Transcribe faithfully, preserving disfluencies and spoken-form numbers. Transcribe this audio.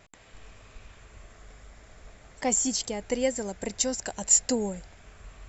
косички отрезала прическа отстой